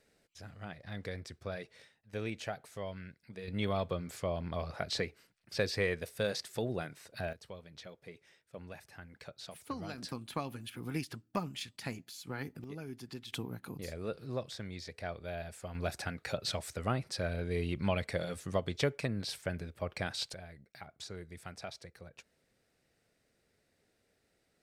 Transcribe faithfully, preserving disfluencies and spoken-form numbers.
Is that right? I'm going to play the lead track from the new album from, oh, actually, it says here the first full-length uh, twelve-inch L P from Left Hand Cuts Off the Right. Full-length on twelve-inch, but released a bunch of tapes, right? And loads of digital records. Yeah, l- lots of music out there from Left Hand Cuts Off the Right, uh, the moniker of Robbie Judkins, friend of the podcast. Uh, absolutely fantastic collection.